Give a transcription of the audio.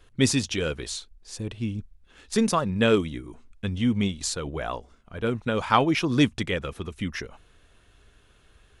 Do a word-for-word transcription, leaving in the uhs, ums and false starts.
"Missus Jervis," said he, "since I know you, and you me so well, I don't know how we shall live together for the future."